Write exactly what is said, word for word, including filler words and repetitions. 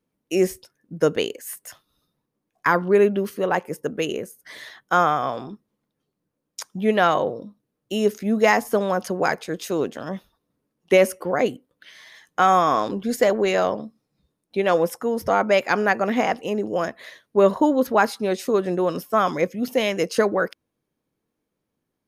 it's the best. I really do feel like it's the best. Um, you know, if you got someone to watch your children, that's great. Um, you said, well, you know, when school start back, I'm not going to have anyone. Well, who was watching your children during the summer? If you're saying that you're working